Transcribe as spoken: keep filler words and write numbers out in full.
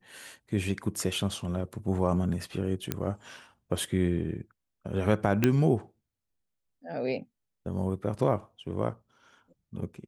que j'écoute ces chansons-là pour pouvoir m'en inspirer, tu vois, parce que j'avais pas de mots Ah oui. dans mon répertoire, tu vois. Donc,